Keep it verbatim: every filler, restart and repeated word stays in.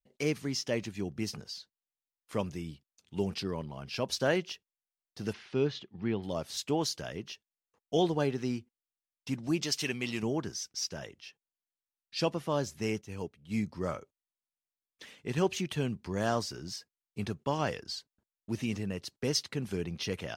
every stage of your business, from the launch your online shop stage to the first real-life store stage, all the way to the did we just hit a million orders stage. Shopify's there to help you grow. It helps you turn browsers into buyers with the internet's best converting checkout.